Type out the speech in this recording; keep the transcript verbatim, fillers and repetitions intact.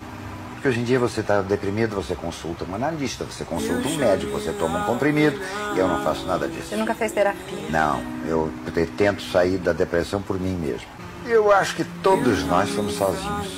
Porque hoje em dia você está deprimido, você consulta um analista, você consulta um médico, você toma um comprimido, e eu não faço nada disso. Você nunca fez terapia? Não, eu tento sair da depressão por mim mesmo. Eu acho que todos nós somos sozinhos.